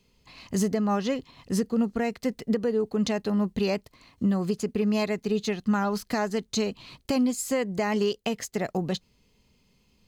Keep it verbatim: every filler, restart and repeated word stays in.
За да може законопроектът да бъде окончателно приет, но вице-премиерът Ричард Майлс каза, че те не са дали екстра обещания.